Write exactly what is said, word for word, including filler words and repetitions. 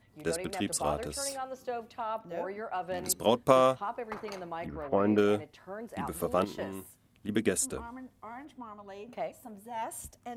des Betriebsrates. Das Brautpaar, liebe Freunde, liebe Verwandten, liebe Gäste.